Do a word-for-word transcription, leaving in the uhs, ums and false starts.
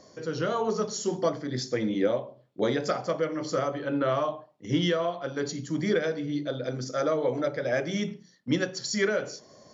تجاوزت السلطة الفلسطينية وهي تعتبر نفسها بأنها هي التي تدير هذه المسألة، وهناك العديد من التفسيرات